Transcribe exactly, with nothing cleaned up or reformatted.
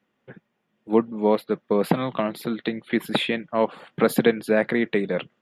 Wood was the personal consulting physician of President Zachary Taylor.